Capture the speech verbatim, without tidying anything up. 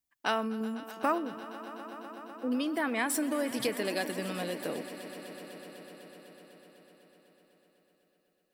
Um, Paul, în mintea mea sunt două etichete legate de numele tău.